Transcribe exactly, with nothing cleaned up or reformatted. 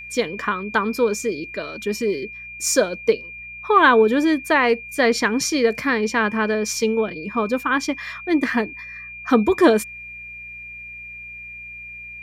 健康当作是一个就是设定。后来我就是在在详细的看一下他的新闻以后，就发现很很不可